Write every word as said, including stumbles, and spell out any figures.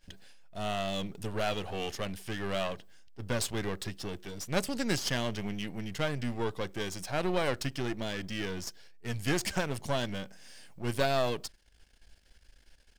um, the rabbit hole trying to figure out the best way to articulate this. And that's one thing that's challenging when you when you try and do work like this. It's how do I articulate my ideas in this kind of climate without